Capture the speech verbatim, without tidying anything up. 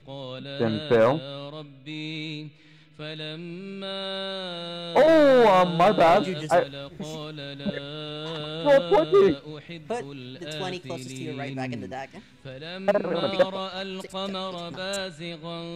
ten pèl. Oh, my bad. I... Put the twenty closest to your right back in the deck.